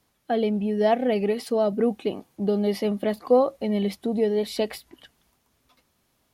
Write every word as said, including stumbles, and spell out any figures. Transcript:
Al enviudar regresó a Brooklyn, donde se enfrascó en el estudio de Shakespeare.